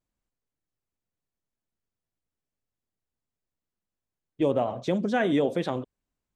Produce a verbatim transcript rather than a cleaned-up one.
有的柬埔寨也有非常